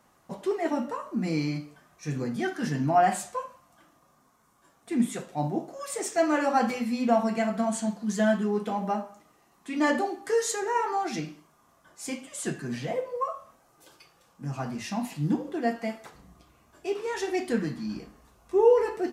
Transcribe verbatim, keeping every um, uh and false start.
pour tous mes repas, mais je dois dire que je ne m'en lasse pas. Tu me surprends beaucoup, s'exclama le rat des villes en regardant son cousin de haut en bas. Tu n'as donc que cela à manger. Sais-tu ce que j'aime, moi? Le rat des champs fit non de la tête. Eh bien, je vais te le dire. Pour le petit